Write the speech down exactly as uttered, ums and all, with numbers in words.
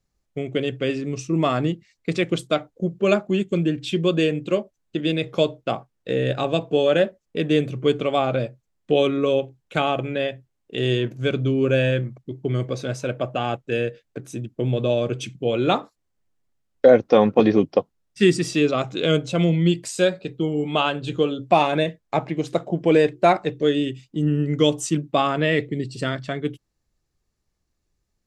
comunque nei paesi musulmani, che c'è questa cupola qui con del cibo dentro che viene cotta eh, a vapore e dentro puoi trovare pollo, carne e verdure come possono essere patate, pezzi di pomodoro, cipolla. Certo, un po' di tutto. Sì, sì, sì, esatto. È diciamo un mix che tu mangi col pane, apri questa cupoletta e poi ingozzi il pane e quindi ci sia- c'è anche